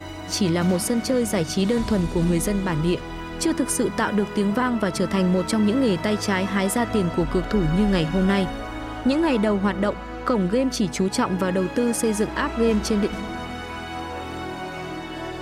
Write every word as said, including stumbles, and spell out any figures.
chỉ là một sân chơi giải trí đơn thuần của người dân bản địa, chưa thực sự tạo được tiếng vang và trở thành một trong những nghề tay trái hái ra tiền của cược thủ như ngày hôm nay. Những ngày đầu hoạt động, cổng game chỉ chú trọng vào đầu tư xây dựng app game trên điện